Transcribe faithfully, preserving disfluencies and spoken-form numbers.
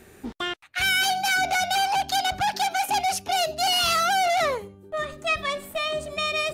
Ai, não, dona Arlequina, por que você nos prendeu? Porque vocês merecem